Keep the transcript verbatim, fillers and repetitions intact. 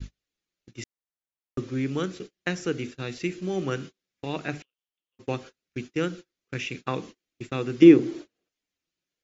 This agreement as a decisive moment for efforts to avoid Britain crashing out without a deal.